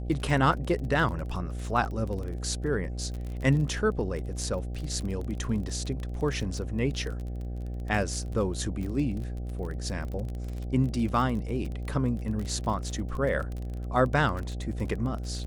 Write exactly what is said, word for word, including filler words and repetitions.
It cannot get down upon the flat level of experience and interpolate itself piecemeal between distinct portions of nature, as those who believe, for example, in divine aid coming in response to prayer, are bound to think it must.